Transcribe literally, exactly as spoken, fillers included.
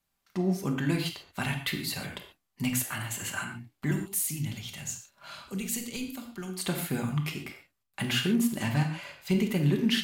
Stuf und Lücht, war dat Tüs halt. Nix anderes ist an. Bloß Sinelichters. Und ich sit einfach bloß dafür und kick. Am schönsten ever find ich den Lütten